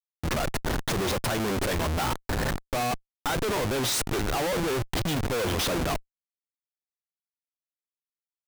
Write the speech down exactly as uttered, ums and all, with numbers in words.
So there's a timing thing on that. But I don't know, there's a lot of the key players are signed up.